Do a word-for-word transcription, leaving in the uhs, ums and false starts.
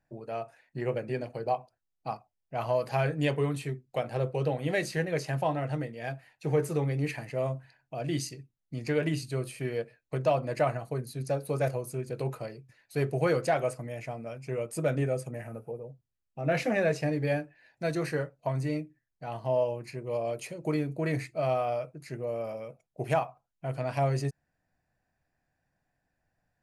股的一个稳定的回报啊。然后它你也不用去管它的波动，因为其实那个钱放那儿，它每年就会自动给你产生呃利息，你这个利息就去回到你的账上，或者去再做再投资就都可以，所以不会有价格层面上的这个资本利得层面上的波动啊。那剩下的钱里边，那就是黄金，然后这个全固定固定呃这个股票，那可能还有一些。